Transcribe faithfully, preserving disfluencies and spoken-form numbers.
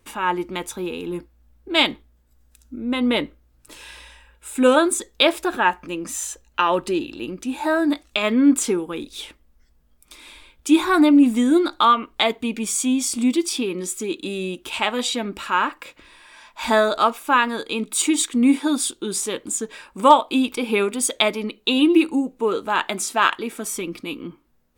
farligt materiale. Men, men, men. Flådens efterretningsafdeling, de havde en anden teori. De havde nemlig viden om, at B B C's lyttetjeneste i Caversham Park havde opfanget en tysk nyhedsudsendelse, hvor i det hævdes, at en enlig ubåd var ansvarlig for sænkningen.